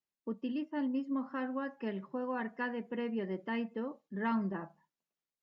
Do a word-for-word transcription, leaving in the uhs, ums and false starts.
Utiliza el mismo hardware que el juego arcade previo de Taito, Round Up.